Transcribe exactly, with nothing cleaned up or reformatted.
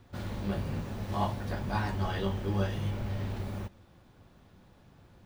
เหมือนออกจากบ้านน้อยลงด้วย